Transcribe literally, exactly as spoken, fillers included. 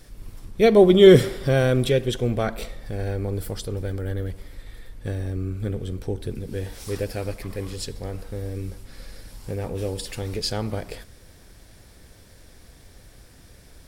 Yeah, well, we knew um, Jed was going back um, on the first of November anyway, um, and it was important that we, we did have a contingency plan, um, and that was always to try and get Sam back.